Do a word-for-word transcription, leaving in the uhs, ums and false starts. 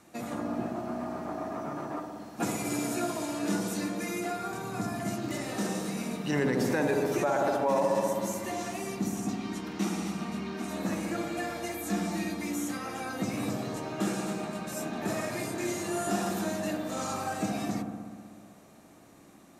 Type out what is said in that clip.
You can even extend it to the back as well.